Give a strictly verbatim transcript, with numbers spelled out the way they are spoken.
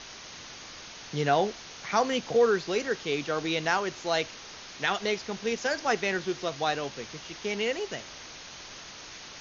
You know, how many quarters later, Cage, are we? And now it's like, now it makes complete sense why Vandersloot's left wide open, because she can't hit anything.